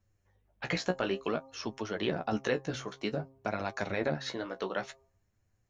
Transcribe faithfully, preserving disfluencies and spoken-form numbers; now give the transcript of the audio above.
Aquesta pel·lícula suposaria el tret de sortida per a la carrera cinematogràfica.